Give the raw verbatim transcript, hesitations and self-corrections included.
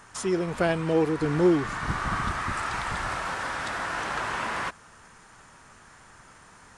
Ceiling fan motor to move.